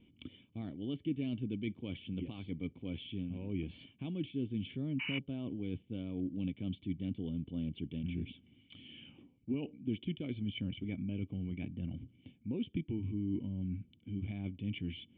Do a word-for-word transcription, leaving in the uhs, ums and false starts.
All right, well, let's get down to the big question, the yes. pocketbook question. Oh, yes. How much does insurance help out with uh, when it comes to dental implants or dentures? Mm-hmm. Well, there's two types of insurance. We got medical and we got dental. Most people who um, who have dentures